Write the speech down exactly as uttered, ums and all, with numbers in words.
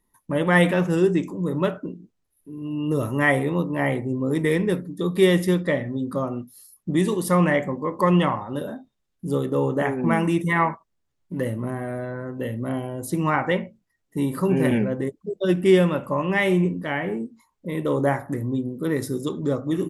Máy bay các thứ thì cũng phải mất nửa ngày đến một ngày thì mới đến được chỗ kia, chưa kể mình còn ví dụ sau này còn có con nhỏ nữa, rồi đồ đạc mang Ừ. đi theo để mà để mà sinh hoạt ấy, thì không thể Ừ. là đến cái nơi kia mà có ngay những cái cái đồ đạc để mình có thể sử dụng được, ví dụ